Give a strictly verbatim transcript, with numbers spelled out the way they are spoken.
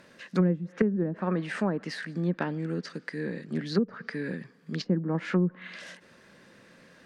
dont la justesse de la forme et du fond a été soulignée par nul autre que, nuls autres que Michel Blanchot